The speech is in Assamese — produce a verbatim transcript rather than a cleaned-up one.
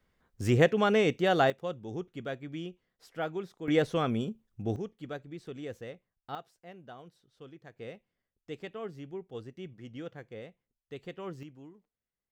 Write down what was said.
যিহেতু মানে এতিয়া লাইফত বহুত কিবা-কিবি ষ্ট্ৰাগুলছ কৰি আছোঁ আমি বহুত কিবা-কিবি চলি আছে আপছ এণ্ড ডাউনছ চলি থাকে তেখেতৰ যিবোৰ পজিটিভ ভিডিঅ' থাকে তেখেতৰ যিবোৰ